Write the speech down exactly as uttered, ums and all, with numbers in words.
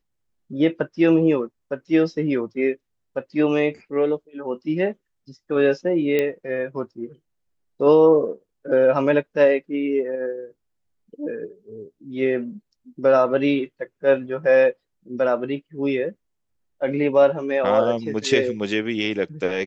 ये पत्तियों में ही हो पत्तियों से ही होती है। पत्तियों में क्लोरोफिल होती है, जिसकी वजह से ये अ, होती है। तो अ, हमें लगता है कि अ, अ, ये बराबरी टक्कर जो है, बराबरी की हुई है। अगली बार हमें और हाँ, अच्छे मुझे से। मुझे भी यही लगता है